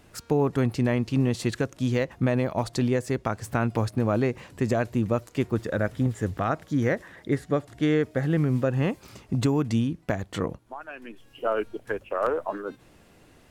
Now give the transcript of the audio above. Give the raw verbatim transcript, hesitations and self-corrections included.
Expo twenty nineteen में शिरकत की है। मैंने ऑस्ट्रेलिया से पाकिस्तान पहुंचने वाले तिजारती वफ्द के कुछ अरकान से बात की है। इस वफ्द के पहले मेंबर हैं जो D petro. My name is Joe Di Petro. I'm the